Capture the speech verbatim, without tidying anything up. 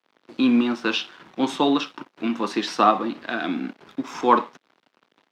imensas consolas, porque como vocês sabem, um, o forte